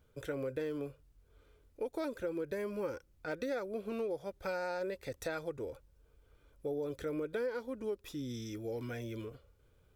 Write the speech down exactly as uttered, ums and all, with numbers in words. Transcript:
nkramodan mu. Wokɔ nkramodan mu a ade a wohunu wɔ hɔ paa ne kɛtɛ ahodoɔ. Wɔwɔ nkramodan ahodoɔ pii wɔ ɔman yi mu.